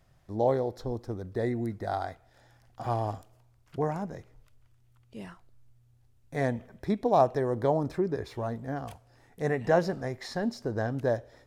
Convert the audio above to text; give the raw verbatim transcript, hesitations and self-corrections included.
loyal till to the day we die. Uh, where are they? Yeah. And people out there are going through this right now. And it doesn't make sense to them that